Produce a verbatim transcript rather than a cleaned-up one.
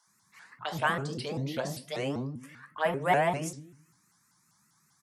I found it interesting. I read